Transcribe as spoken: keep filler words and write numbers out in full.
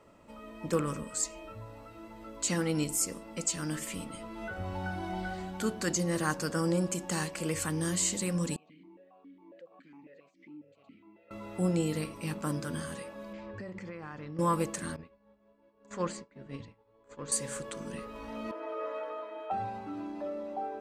dolorosi. C'è un inizio e c'è una fine. Tutto generato da un'entità che le fa nascere e morire, unire e abbandonare, per creare nuove trame, forse più vere, forse future.